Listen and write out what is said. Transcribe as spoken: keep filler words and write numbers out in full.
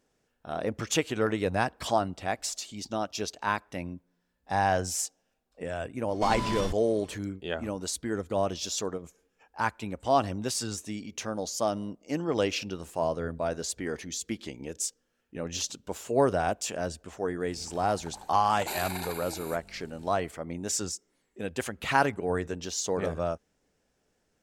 Uh, and particularly in that context, he's not just acting as, uh, you know, Elijah of old who, yeah. you know, the Spirit of God is just sort of acting upon him. This is the eternal Son in relation to the Father and by the Spirit who's speaking. It's, you know, just before that, as before he raises Lazarus, I am the resurrection and life. I mean, this is in a different category than just sort yeah. of a,